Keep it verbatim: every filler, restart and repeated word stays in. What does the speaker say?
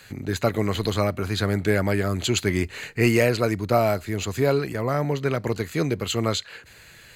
de estar con nosotros ahora precisamente Amaia Antxustegui. Ella es la diputada de Acción Social y hablábamos de la protección de personas